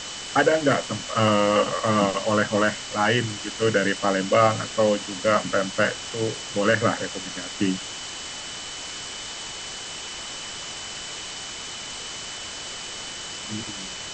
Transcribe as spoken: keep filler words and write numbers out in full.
ada nggak uh, uh, oleh-oleh lain gitu dari Palembang atau juga pempek itu bolehlah rekomendasi. Hmm.